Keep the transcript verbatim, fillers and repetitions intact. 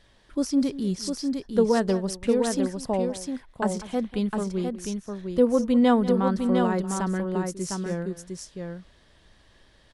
It was in the east. The weather was piercing cold, as it had been for weeks. There would be no demand for light summer goods this year.